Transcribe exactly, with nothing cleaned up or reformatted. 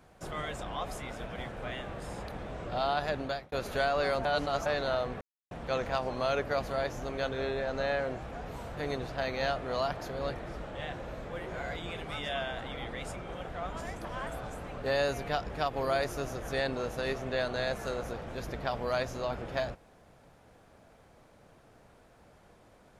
As far as the off-season, what are your plans? Uh, heading back to Australia on Saturday, and um, got a couple of motocross races I'm going to do down there, and I can just hang out and relax, really. Yeah. What are you going to be? Uh, are you going to be racing motocross? Yeah, there's a cu couple races. It's the end of the season down there, so there's a, just a couple races I can catch.